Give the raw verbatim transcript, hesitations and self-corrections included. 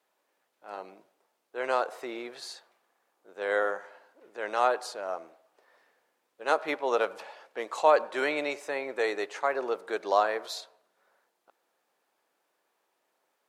Um, they're not thieves. They're they're not um, they're not people that have been caught doing anything. They they try to live good lives.